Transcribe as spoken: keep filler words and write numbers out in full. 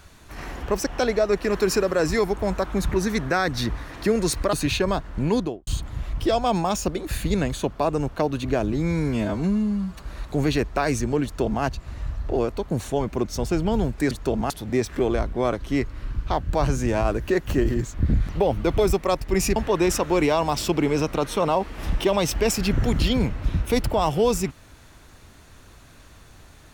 Para você que está ligado aqui no Torcida Brasil, eu vou contar com exclusividade que um dos pratos se chama noodles, que é uma massa bem fina, ensopada no caldo de galinha, hum, com vegetais e molho de tomate. Pô, eu tô com fome, produção. Vocês mandam um texto de tomate desse para eu ler agora aqui? Rapaziada, que que é isso? Bom, depois do prato principal, vamos poder saborear uma sobremesa tradicional, que é uma espécie de pudim feito com arroz e